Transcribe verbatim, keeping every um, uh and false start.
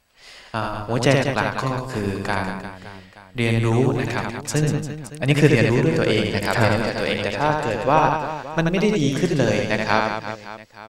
หัวใจหลักก็คือการเรียนรู้นะครับซึ่งอันนี้คือเรียนรู้ด้วยตัวเองนะครับเรียนรู้จากตัวเองแต่ถ้าเกิดว่ามันไม่ได้ดีขึ้นเลยนะครับ